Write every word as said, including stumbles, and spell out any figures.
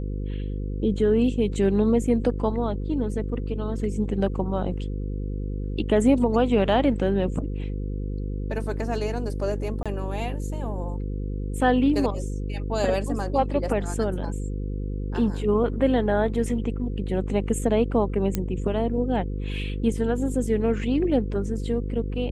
Y yo dije, yo no me siento cómoda aquí, no sé por qué no me estoy sintiendo cómoda aquí. Y casi me pongo a llorar, entonces me fui. ¿Pero fue que salieron después de tiempo de no verse o que Salimos, tenían tiempo de verse salimos más bien, pero cuatro ya estaban personas. cansados? Y Ajá. yo de la nada, yo sentí como que yo no tenía que estar ahí, como que me sentí fuera de lugar. Y es una sensación horrible, entonces yo creo que